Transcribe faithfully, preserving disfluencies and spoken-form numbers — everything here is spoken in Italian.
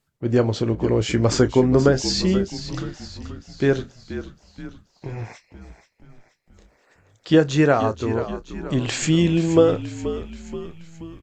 Vediamo se lo conosci, ma secondo me sì. Per chi ha girato il film